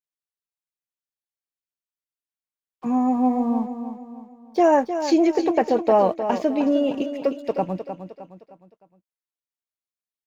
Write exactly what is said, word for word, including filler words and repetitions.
ああ。じゃあ、新宿とかちょっと遊びに行く時とかも